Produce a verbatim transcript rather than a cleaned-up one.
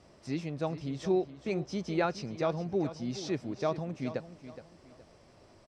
质询中提出，并积极邀请交通部及市府交通局等。